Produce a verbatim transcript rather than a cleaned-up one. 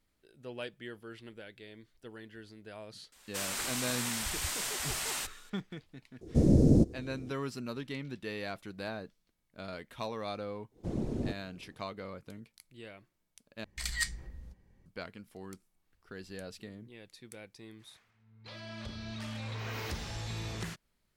the light beer version of that game, the Rangers in Dallas. Yeah, and then and then there was another game the day after that, uh, Colorado and Chicago, I think. Yeah. And back and forth, crazy ass game. Yeah, two bad teams.